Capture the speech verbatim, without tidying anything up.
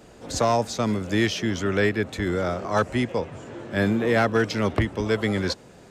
solve some of the issues related to uh, our people and the Aboriginal people living in this.